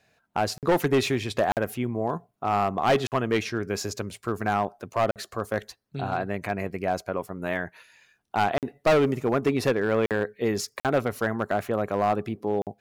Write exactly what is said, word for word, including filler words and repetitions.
Uh, so the goal for this year is just to add a few more. Um, I just want to make sure the system's proven out, the product's perfect, mm-hmm. uh, and then kind of hit the gas pedal from there. Uh, and by the way, Mithika, one thing you said earlier is kind of a framework I feel like a lot of people